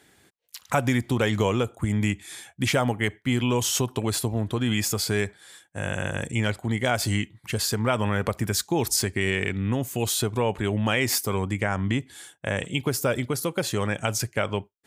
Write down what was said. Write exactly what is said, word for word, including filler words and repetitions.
addirittura il gol, quindi diciamo che Pirlo sotto questo punto di vista, se eh, in alcuni casi ci è sembrato nelle partite scorse che non fosse proprio un maestro di cambi, eh, in questa in questa occasione ha azzeccato